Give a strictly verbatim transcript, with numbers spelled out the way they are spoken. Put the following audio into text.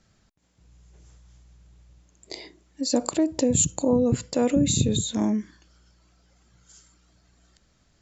закрытая школа второй сезон